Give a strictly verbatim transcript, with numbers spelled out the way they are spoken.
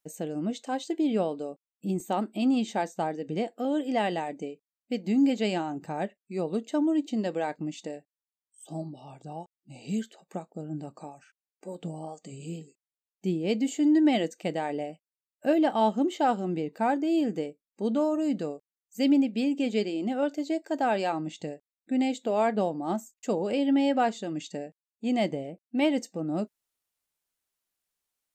sarılmış taşlı bir yoldu. İnsan en iyi şartlarda bile ağır ilerlerdi ve dün gece yağan kar yolu çamur içinde bırakmıştı. Sonbaharda nehir topraklarında kar. Bu doğal değil, diye düşündü Merritt kederle. Öyle ahım şahım bir kar değildi. Bu doğruydu. Zemini bir geceliğini örtecek kadar yağmıştı. Güneş doğar doğmaz çoğu erimeye başlamıştı. Yine de Merritt bunu